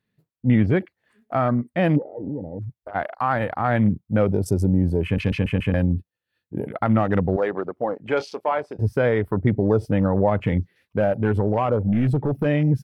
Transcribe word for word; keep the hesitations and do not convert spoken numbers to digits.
music. Um, and, you know, I, I, I know this as a musician, and I'm not going to belabor the point. Just suffice it to say for people listening or watching that there's a lot of musical things